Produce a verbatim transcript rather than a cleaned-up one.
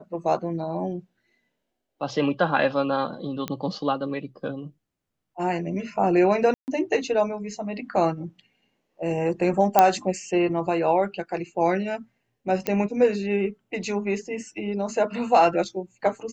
aprovado ou não. Passei muita raiva na, indo no consulado americano. Ai, nem me fala. Eu ainda não tentei tirar o meu visto americano. É, eu tenho vontade de conhecer Nova York, a Califórnia, mas eu tenho muito medo de pedir o visto e, e não ser aprovado. Eu acho que eu vou ficar frustrada.